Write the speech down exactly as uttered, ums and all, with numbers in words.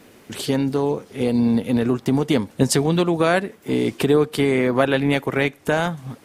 surgiendo en, en el último tiempo. En segundo lugar, eh, creo que va en la línea correcta